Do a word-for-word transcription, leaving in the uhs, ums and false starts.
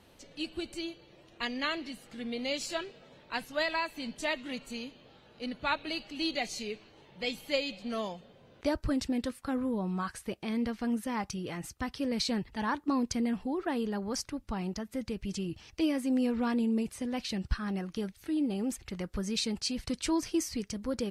equity and non-discrimination, as well as integrity in public leadership, they said no. The appointment of Karua marks the end of anxiety and speculation that had mounted and who Raila was to appoint as the deputy. The Azimio running mate selection panel gave three names to the opposition chief to choose his suitable deputy.